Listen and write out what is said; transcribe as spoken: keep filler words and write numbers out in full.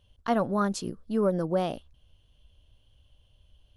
I don't want you. You are in the way.